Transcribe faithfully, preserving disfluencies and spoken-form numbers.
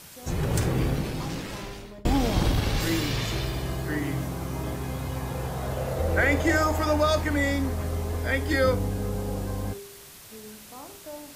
Thank you for the welcoming. Thank you.